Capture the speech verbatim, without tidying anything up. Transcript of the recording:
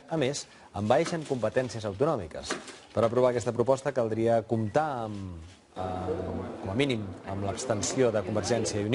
A més, envaeixen competències autonòmiques. Per aprovar aquesta proposta caldria comptar amb, com a mínim, amb l'abstenció de Convergència i Unió.